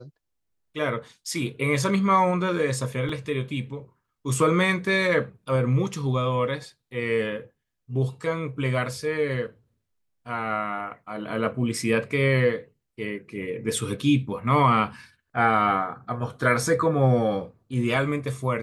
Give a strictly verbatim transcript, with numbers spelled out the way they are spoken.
Claro, sí, en esa misma onda de desafiar el estereotipo, usualmente, a ver, muchos jugadores eh, buscan plegarse a, a la a la publicidad que, que- que- de sus equipos, ¿no? A, a- a mostrarse como idealmente fuertes.